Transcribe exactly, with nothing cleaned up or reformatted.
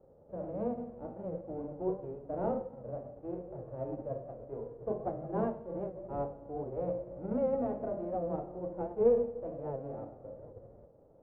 समय अपने फोन को एक तरफ रख के पढ़ाई कर सकते हो। तो पढ़ना सिर्फ आपको है, मैं मैटर दे रहा हूँ आपको, उठा के तैयारी आप करो।